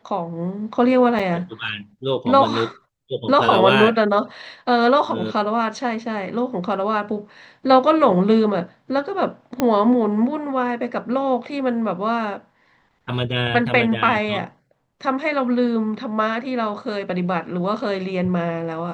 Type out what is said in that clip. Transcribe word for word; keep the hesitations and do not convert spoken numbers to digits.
ของเขาเรียกว่าอะไรอะปัจจุบันโลกขอโลก งมนุษย์โลกข องคาโลกของมรวาสนุษย์อะเนาะเออโลกของคาเออรวาสใช่ใช่โลกของคารวาสปุ๊บเราก็หลงลืมอะแล้วก็แบบหัวหมุนวุ่นวายไปกับโลกที่มันแบบว่าธรรมดามันธรรมดาเป็นไปเนาะ อะทำให้เราลืมธรรมะที่เราเคยปฏิบัติหรือว่าเคยเรียนมาแล้วอะ